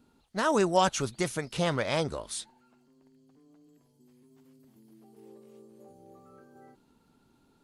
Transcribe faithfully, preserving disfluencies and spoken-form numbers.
Now we watch with different camera angles.